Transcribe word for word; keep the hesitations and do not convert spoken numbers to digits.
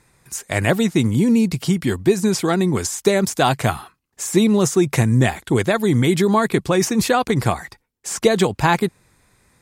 and everything you need to keep your business running with Stamps dot com. Seamlessly connect with every major marketplace and shopping cart. Schedule package...